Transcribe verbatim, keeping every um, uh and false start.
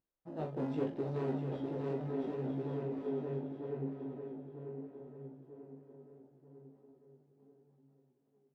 a conciertos deliciosos.